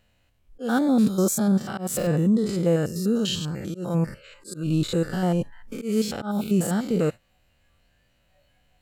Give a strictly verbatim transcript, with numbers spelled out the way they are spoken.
Lange und Russland als Verbündete der syrischen Regierung sowie die Türkei, die sich auf die Seite